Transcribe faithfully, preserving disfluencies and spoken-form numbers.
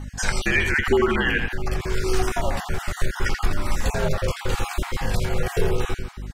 Activity coordinated.